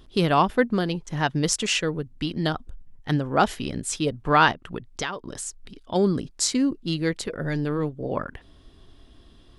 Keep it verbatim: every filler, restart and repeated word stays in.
He had offered money to have Mister Sherwood beaten up, and the ruffians he had bribed would doubtless be only too eager to earn the reward.